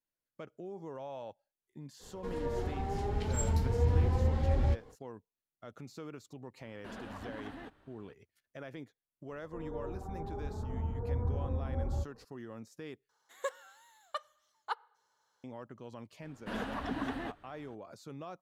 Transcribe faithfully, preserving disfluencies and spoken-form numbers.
But overall, in so many states, the, the slates for candidate for uh, conservative school board candidates did very poorly. And I think wherever you are listening to this, you, you can go online and search for your own state. Articles on Kansas, uh, Iowa. So not